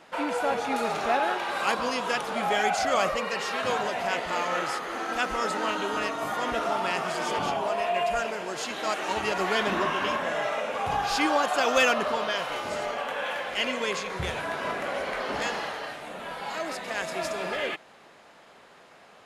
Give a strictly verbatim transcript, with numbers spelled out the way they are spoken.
You thought she was better? I believe that to be very true. I think that she had overlooked Kat Powers. Kat Powers wanted to win it from Nicole Matthews. She said she won it in a tournament where she thought all the other women were beneath her. She wants that win on Nicole Matthews. Any way she can get it. And how is Cassidy still here?